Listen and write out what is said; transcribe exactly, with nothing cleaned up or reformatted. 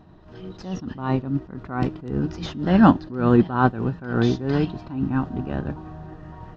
She doesn't bite them or try to. They don't really bother with her either. They just hang out together.